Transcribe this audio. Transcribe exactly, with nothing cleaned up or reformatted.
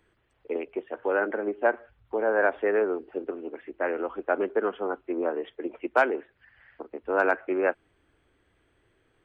eh, que se puedan realizar fuera de la sede de un centro universitario. Lógicamente no son actividades principales, porque toda la actividad